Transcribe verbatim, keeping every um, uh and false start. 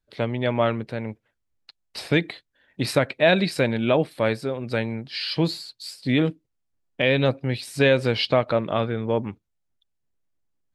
Lamine Yamal mit einem Trick. Ich sag ehrlich, seine Laufweise und sein Schussstil erinnert mich sehr, sehr stark an Arjen Robben.